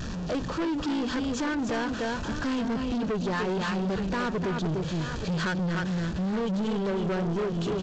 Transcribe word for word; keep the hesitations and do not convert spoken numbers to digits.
ꯑꯩꯈꯣꯏꯒꯤ ꯍꯛꯆꯥꯡꯗ ꯑꯀꯥꯏꯕ ꯄꯤꯕ ꯌꯥꯏ ꯍꯥꯏꯅ ꯇꯥꯕꯗꯒꯤ ꯑꯩꯍꯥꯛꯅ ꯅꯣꯏꯒꯤ ꯂꯧꯕ ꯂꯦꯞꯈꯤ꯫